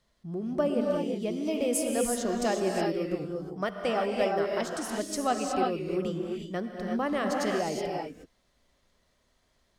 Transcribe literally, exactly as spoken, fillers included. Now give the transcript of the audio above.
ಮುಂಬೈಯಲ್ಲಿ ಎಲ್ಲೆಡೆ ಸುಲಭ ಶೌಚಾಲಯಗಳಿರೋದು ಮತ್ತೆ ಅವುಗಳನ್ನ ಅಷ್ಟು ಸ್ವಚ್ಛವಾಗಿಟ್ಟಿರೋದು ನೋಡಿ ನಂಗೆ ತುಂಬಾನೇ ಆಶ್ಚರ್ಯ ಆಯ್ತು.